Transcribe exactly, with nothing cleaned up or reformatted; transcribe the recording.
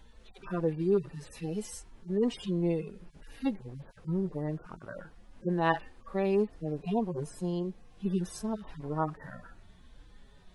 She caught a view of his face, and then she knew the figure was her own grandfather. In that crazed by the gambling scene, he himself had robbed her.